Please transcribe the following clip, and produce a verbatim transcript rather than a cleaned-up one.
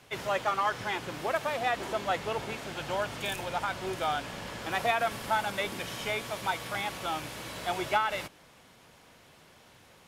It's like on our transom. What if I had some like little pieces of door skin with a hot glue gun, and I had them kind of make the shape of my transom, and we got it.